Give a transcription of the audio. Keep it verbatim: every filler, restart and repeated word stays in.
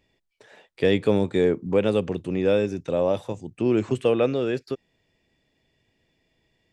que hay como que buenas oportunidades de trabajo a futuro. Y justo hablando de esto,